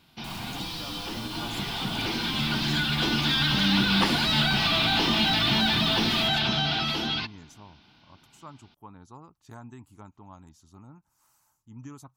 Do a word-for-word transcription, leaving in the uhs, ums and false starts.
특수한 조건에서 제한된 기간 동안에 있어서는 임대료 삭